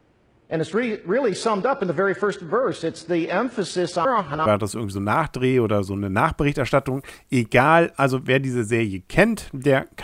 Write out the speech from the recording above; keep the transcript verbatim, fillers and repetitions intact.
And it's re really summed up in the very first verse. It's the emphasis on... War das irgendwie so ein Nachdreh oder so eine Nachberichterstattung? Egal, also wer diese Serie kennt, der